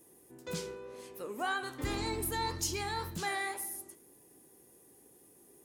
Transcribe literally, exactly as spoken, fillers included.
For all the things that you've missed.